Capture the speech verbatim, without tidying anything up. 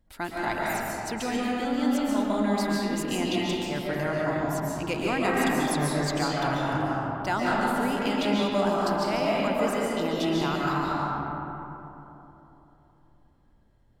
Front price. So join millions of homeowners who use Angie to care for their homes and get your next home service dropped off. Download the free Angie mobile app today or visit Angie dot com.